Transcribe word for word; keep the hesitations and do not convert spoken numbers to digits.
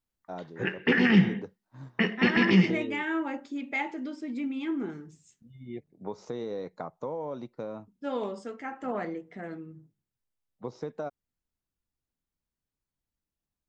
Ah, direito Aparecida. Ah, que legal, aqui perto do sul de Minas. E você é católica? Sou, sou católica. Você tá